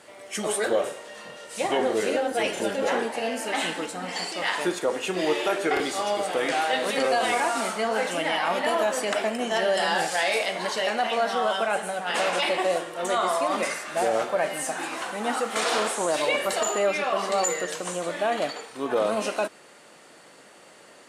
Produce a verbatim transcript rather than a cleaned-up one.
чувства. Oh, really? добрые. Я включила тирамисочник, очень Смотрите, а почему вот та тирамисочка стоит? Вот это аппаратная сделала Джонни, а вот это все остальные сделали мы. Значит, она положила аккуратно вот это Ladies Fingers, да, аккуратненько. И у меня все получилось левело. Поскольку я уже поливала то, что мне вот дали, ну да. Мы уже как